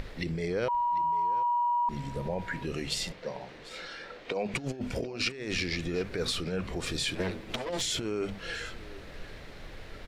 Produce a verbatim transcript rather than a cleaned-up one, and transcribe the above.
les meilleurs, les meilleurs, évidemment, plus de réussite dans, dans tous vos projets, je, je dirais personnels, professionnels, dans ce